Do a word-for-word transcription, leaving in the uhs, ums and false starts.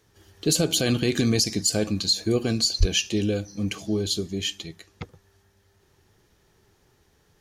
Deshalb seien regelmäßige Zeiten des Hörens, der Stille und Ruhe so wichtig.